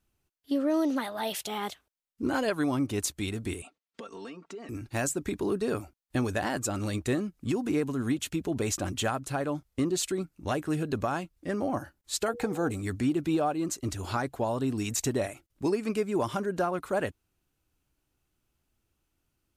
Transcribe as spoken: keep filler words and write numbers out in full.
You ruined my life, Dad. Not everyone gets B two B, but LinkedIn has the people who do. And with ads on LinkedIn, you'll be able to reach people based on job title, industry, likelihood to buy, and more. Start converting your B two B audience into high-quality leads today. We'll even give you a one hundred dollars credit.